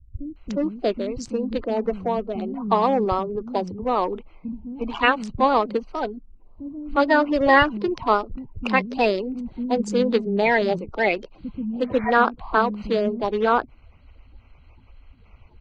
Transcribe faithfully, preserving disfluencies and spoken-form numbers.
Two figures seemed to go before Ben all along the pleasant road, and half spoiled his fun. For though he laughed and talked, cut canes, and seemed as merry as a grig, he could not help feeling that he ought